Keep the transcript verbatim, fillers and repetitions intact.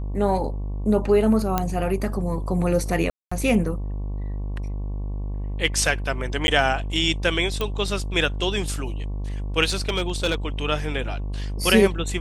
no, no pudiéramos avanzar ahorita como, como lo estaríamos haciendo. Exactamente, mira, y también son cosas, mira, todo influye. Por eso es que me gusta la cultura general. Por Sí, ejemplo, si